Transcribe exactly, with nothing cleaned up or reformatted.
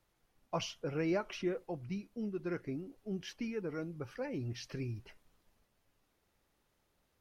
As reaksje op dy ûnderdrukking ûntstie der in befrijingsstriid.